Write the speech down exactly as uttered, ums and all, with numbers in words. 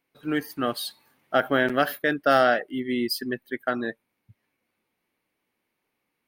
penwythnos, ac mae'n fachgen da i fi sy'n medru canu.